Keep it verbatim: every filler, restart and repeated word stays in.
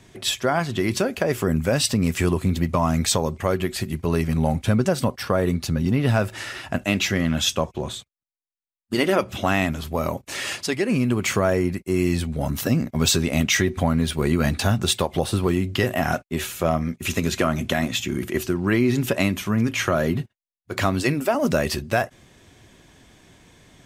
Strategy. It's okay for investing if you're looking to be buying solid projects that you believe in long term, but that's not trading to me. You need to have an entry and a stop loss. You need to have a plan as well. So getting into a trade is one thing. Obviously, the entry point is where you enter. The stop loss is where you get out if um, if you think it's going against you. If, if the reason for entering the trade becomes invalidated, that